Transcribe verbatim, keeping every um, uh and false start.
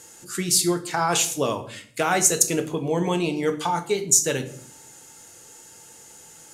increase your cash flow. Guys, that's going to put more money in your pocket instead of